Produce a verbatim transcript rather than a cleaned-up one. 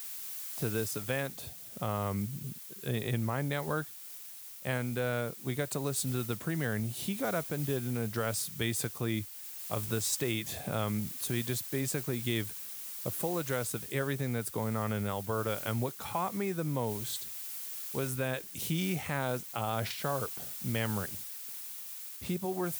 to this event um, in my network. And uh, we got to listen to the premier, and he got up and did an address basically of the state. Um, so he just basically gave a full address of everything that's going on in Alberta. And what caught me the most was that he has a sharp memory. People were